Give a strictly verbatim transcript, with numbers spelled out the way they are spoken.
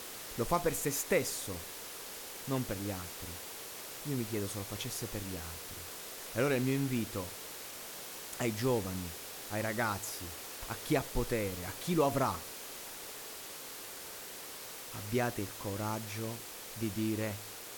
Lo fa per se stesso, non per gli altri. Io mi chiedo se lo facesse per gli altri. E allora il mio invito ai giovani, ai ragazzi, a chi ha potere, a chi lo avrà: abbiate il coraggio di dire